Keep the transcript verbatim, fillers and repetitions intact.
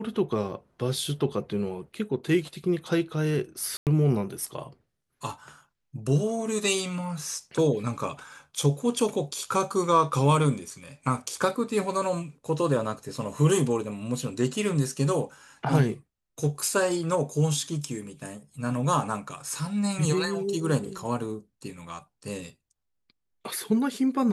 これとかバッシュとかっていうのは結構定期的に買い替えするもんなんですか？あ、ボールで言いますと、なんか、ちょこちょこ規格が変わるんですね。あ、規格っていうほどのことではなくて、その古いボールでももちろんできるんですけど、なんか、はい。国際の公式球みたいなのが、なんかさんねん、えよねんおきぐらいに変え、わるっていうのがあって、あ、そんな頻繁